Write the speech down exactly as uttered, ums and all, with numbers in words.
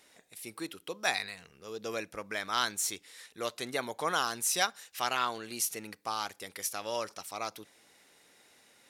E fin qui tutto bene, dove, dove è il problema? Anzi, lo attendiamo con ansia, farà un listening party anche stavolta, farà tutto.